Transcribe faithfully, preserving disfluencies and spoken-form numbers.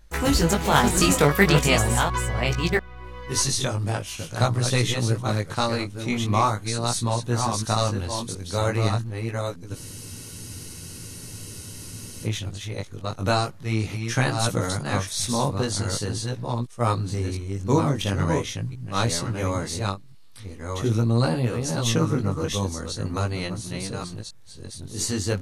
Exclusions apply. See store for details. This is John Batchelor. Conversation with my colleague Gene Marks, a small business columnist for The Guardian, about the transfer of small businesses from the boomer generation, my seniority, to the millennials, the children of the boomers, and money and business. This is a